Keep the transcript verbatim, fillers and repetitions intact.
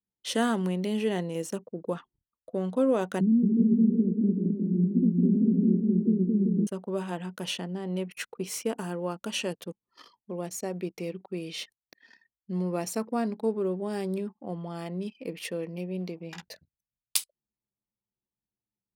shaaha mwenda enjura neeza kugwa konka orwakati nihaza kuba hariho akashana n'ebicu kuhitsya aha rwakashatu orwa sabiiti erikwija nimubaasa kwanika oburo bwanyu, omwani, ebicoori n'ebindi bintu.